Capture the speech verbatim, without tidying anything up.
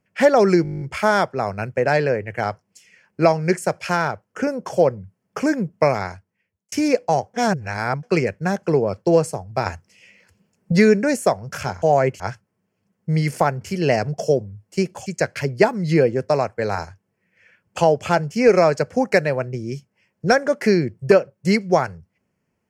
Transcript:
ให้เราลืมภาพเหล่านั้นไปได้เลยนะครับลองนึกสภาพครึ่งคนครึ่งปลาที่ออกก้านน้ำเกลียดน่ากลัวตัวสองบาทยืนด้วยสองขาคอยมีฟันที่แหลมคมที่ที่จะขย่ำเหยื่ออยู่ตลอดเวลาเผ่าพันธุ์ที่เราจะพูดกันในวันนี้นั่นก็คือ The Deep One